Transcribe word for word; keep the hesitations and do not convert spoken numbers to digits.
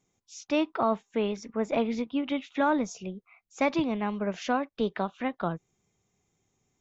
Take-off phase was executed flawlessly, setting a number of short take-off records.